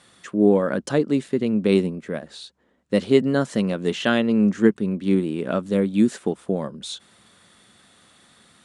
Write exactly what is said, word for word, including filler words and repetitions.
She wore a tightly fitting bathing dress that hid nothing of the shining, dripping beauty of their youthful forms.